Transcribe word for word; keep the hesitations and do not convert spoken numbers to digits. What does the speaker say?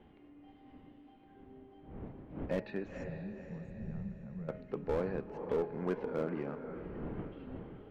At his side was the young Arab the boy had spoken with earlier.